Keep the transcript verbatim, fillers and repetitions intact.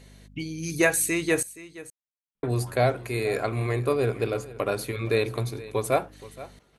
Sí, ya sé, ya sé, ya sé. Buscar que al momento de, de la separación de él con su esposa,